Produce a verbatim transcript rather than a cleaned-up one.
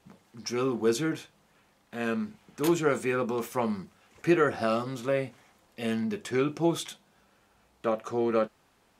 Drill Wizard. Um, those are available from Peter Helmsley in the toolpost dot co dot